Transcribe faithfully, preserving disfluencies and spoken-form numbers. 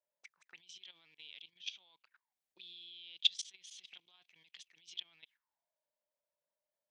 кастомизированный ремешок и часы с циферблатами кастомизированный.